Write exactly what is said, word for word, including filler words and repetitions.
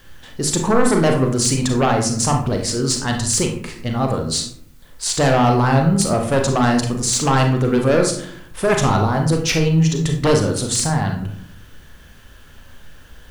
is to cause the level of the sea to rise in some places and to sink in others. Sterile lands are fertilized with the slime of the rivers. Fertile lands are changed into deserts of sand.